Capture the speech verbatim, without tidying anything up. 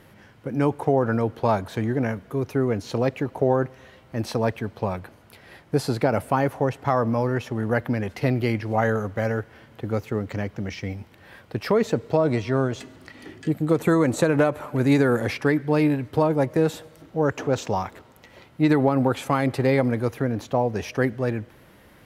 but no cord or no plug. So you're going to go through and select your cord and select your plug. This has got a five horsepower motor, so we recommend a ten gauge wire or better to go through and connect the machine. The choice of plug is yours. You can go through and set it up with either a straight bladed plug like this or a twist lock. Either one works fine. Today I'm going to go through and install the straight bladed